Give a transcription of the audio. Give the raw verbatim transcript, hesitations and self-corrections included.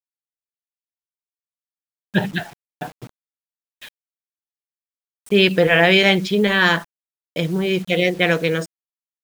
Sí, pero la vida en China es muy diferente a lo que nos